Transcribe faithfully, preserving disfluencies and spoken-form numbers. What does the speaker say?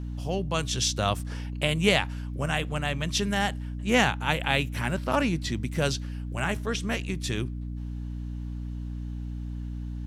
a whole bunch of stuff. And yeah, when I when I mentioned that, yeah, I, I kind of thought of you two, because when I first met you two,